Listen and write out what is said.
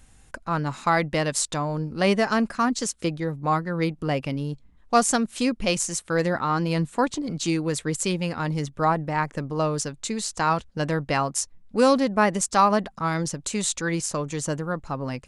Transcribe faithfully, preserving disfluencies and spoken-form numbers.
On the hard bed of stone lay the unconscious figure of Marguerite Blakeney, while some few paces further on the unfortunate Jew was receiving on his broad back the blows of two stout leather belts, wielded by the stolid arms of two sturdy soldiers of the Republic.